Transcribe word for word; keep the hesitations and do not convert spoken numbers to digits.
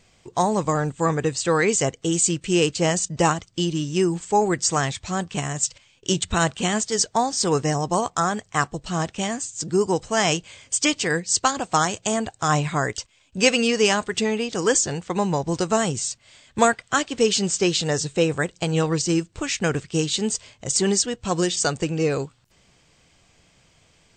All of our informative stories at acphs.edu forward slash podcast. Each podcast is also available on Apple Podcasts, Google Play, Stitcher, Spotify, and iHeart, giving you the opportunity to listen from a mobile device. Mark Occupation Station as a favorite, and you'll receive push notifications as soon as we publish something new.